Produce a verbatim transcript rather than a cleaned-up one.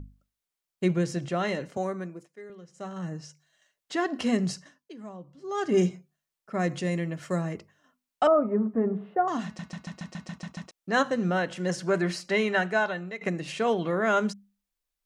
He was a giant foreman with fearless eyes. "Judkins, you're all bloody!" cried Jane in a fright. "Oh, you've been shot!" "Nothing much, Miss Withersteen. I got a nick in the shoulder. I'm